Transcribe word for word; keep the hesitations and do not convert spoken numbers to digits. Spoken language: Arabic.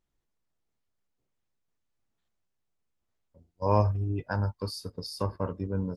والله أنا قصة السفر دي بالنسبة